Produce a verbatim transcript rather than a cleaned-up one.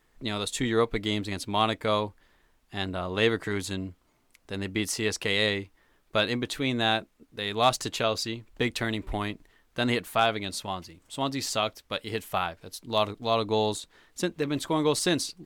you know, those two Europa games against Monaco and uh, Leverkusen. Then they beat C S K A. But in between that, they lost to Chelsea, big turning point. Then they hit five against Swansea. Swansea sucked, but you hit five. That's a lot of, lot of goals. They've been scoring goals since.